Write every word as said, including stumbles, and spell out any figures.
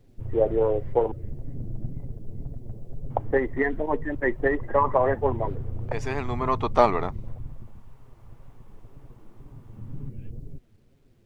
diario de forma. seiscientos ochenta y seis trabajadores formales. Ese es el número total, ¿verdad?